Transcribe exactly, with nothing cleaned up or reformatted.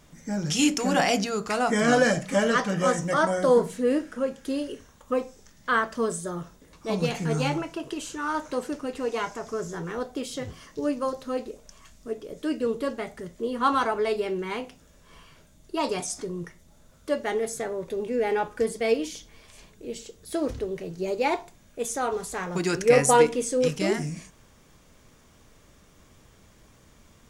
Kellett, Két óra kellett, egy ül kalapnak? Kellett, kellett, hát hogy az attól majd... függ, hogy ki, hogy áthozza. De a gyermekek is na, attól függ, hogy hogy álltak hozzá, mert ott is úgy volt, hogy, hogy tudjunk többet kötni, hamarabb legyen meg, jegyeztünk. Többen össze voltunk gyűjön napközben is, és szúrtunk egy jegyet, és szalmaszálat jobban kiszúrtunk. Igen.